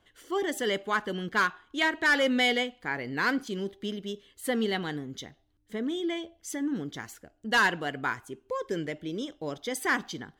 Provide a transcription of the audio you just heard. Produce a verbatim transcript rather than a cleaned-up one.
fără să le poată mânca, iar pe ale mele, care n-am ținut pilpii, să mi le mănânce. Femeile să nu muncească, dar bărbații pot îndeplini orice sarcină.